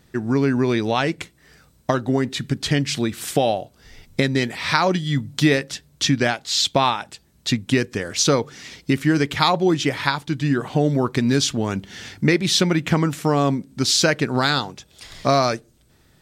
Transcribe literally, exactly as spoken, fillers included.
really, really like are going to potentially fall. And then how do you get to that spot to get there? So if you're the Cowboys, you have to do your homework in this one. Maybe somebody coming from the second round. Uh,